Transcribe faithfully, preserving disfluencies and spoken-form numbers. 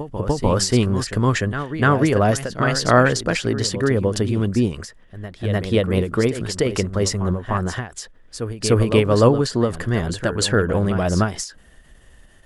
Popopo, seeing this commotion, now realized that mice are especially disagreeable to human beings, and that he had made a grave mistake in placing them upon the hats. So he gave a low whistle of command that was heard only by the mice.